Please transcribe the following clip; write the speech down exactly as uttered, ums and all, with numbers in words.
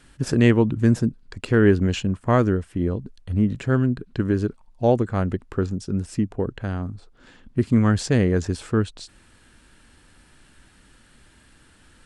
This enabled Vincent to carry his mission farther afield, and he determined to visit all the convict prisons in the seaport towns, making Marseille as his first